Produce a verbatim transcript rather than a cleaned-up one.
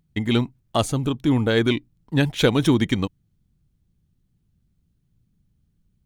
എങ്കിലും അസംതൃപ്തി ഉണ്ടായതിൽ ഞാൻ ക്ഷമ ചോദിക്കുന്നു.